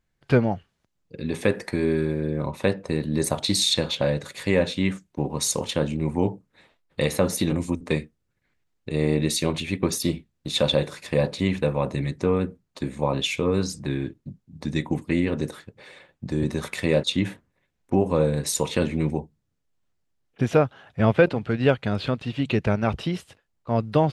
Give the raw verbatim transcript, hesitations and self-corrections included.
Exactement. Le fait que, en fait, les artistes cherchent à être créatifs pour sortir du nouveau, et ça aussi, la nouveauté. Et les scientifiques aussi, ils cherchent à être créatifs, d'avoir des méthodes, de voir les choses, de, de découvrir, d'être, de, d'être créatifs pour euh, sortir du nouveau. C'est ça. Et en fait, on peut dire qu'un scientifique est un artiste quand dans